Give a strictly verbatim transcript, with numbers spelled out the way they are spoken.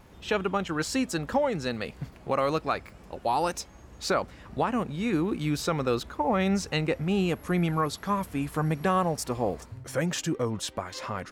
shoved a bunch of receipts and coins in me. What do I look like? A wallet? So, why don't you use some of those coins and get me a premium roast coffee from McDonald's to hold? Thanks to Old Spice Hydro